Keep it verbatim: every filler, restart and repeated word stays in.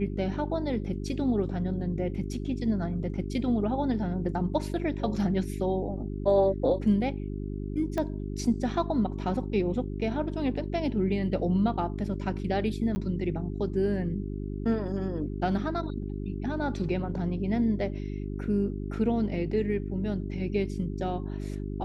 때 학원을 대치동으로 다녔는데, 대치키즈는 아닌데 대치동으로 학원을 다녔는데 난 버스를 타고 다녔어. 어, 어. 근데 진짜 진짜 학원 막 다섯 개 여섯 개 하루 종일 뺑뺑이 돌리는데 엄마가 앞에서 다 기다리시는 분들이 많거든. 응, 응. 나는 하나만 다니- 하나 두 개만 다니긴 했는데 그 그런 애들을 보면 되게 진짜